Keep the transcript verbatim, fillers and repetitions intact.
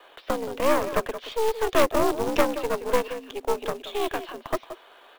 있었는데요. 이렇게 침수되고 농경지가 물에 잠기고 이런 피해가 참 컸었어요.